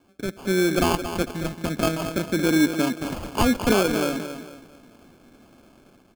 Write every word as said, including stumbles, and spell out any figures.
su draft, sulla nostra Federica. Alfredo.